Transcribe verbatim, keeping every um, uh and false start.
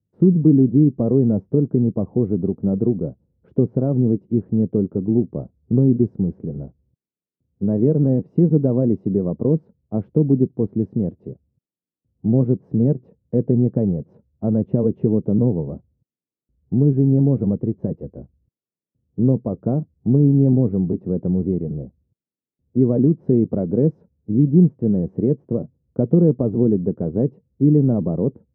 Судьбы людей порой настолько не похожи друг на друга, что сравнивать их не только глупо, но и бессмысленно. Наверное, все задавали себе вопрос, а что будет после смерти? Может, смерть – это не конец, а начало чего-то нового? Мы же не можем отрицать это. Но пока мы и не можем быть в этом уверены. Эволюция и прогресс – единственное средство, которое позволит доказать или, наоборот,